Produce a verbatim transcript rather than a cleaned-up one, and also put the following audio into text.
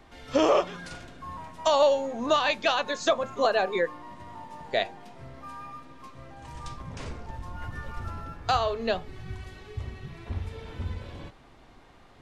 Oh my god, there's so much blood out here. Okay. Oh no.